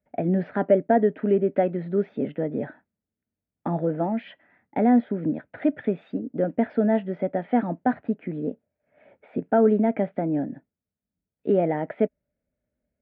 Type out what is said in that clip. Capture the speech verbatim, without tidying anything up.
Elle ne se rappelle pas de tous les détails de ce dossier, je dois dire. En revanche, elle a un souvenir très précis d'un personnage de cette affaire en particulier. C'est Paolina Castagnone. Et elle a accepté